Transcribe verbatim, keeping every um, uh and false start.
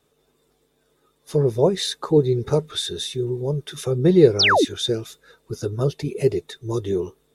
For voice coding purposes, you will want to familiarize yourself with the Multi-Edit module.